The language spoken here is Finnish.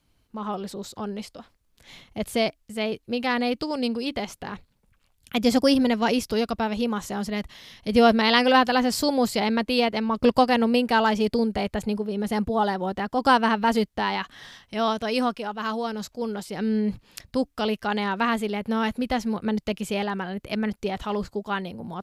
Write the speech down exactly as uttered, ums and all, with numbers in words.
mahdollisuus onnistua. Että se, se ei, mikään ei tule niinku itsestään. Että jos joku ihminen vaan istuu joka päivä himassa ja on silleen, että et joo, että mä elän kyllä vähän tällaisessa sumussa ja en mä tiedä, että en mä ole kyllä kokenut minkäänlaisia tunteita tässä niinku viimeiseen puoleen vuoteen ja koko ajan vähän väsyttää ja joo, toi ihokin on vähän huonossa kunnossa ja mm, tukkalikane ja vähän silleen, että no, että mitäs mä nyt tekisin elämällä, että en mä nyt tiedä, että halusi kukaan niinku mua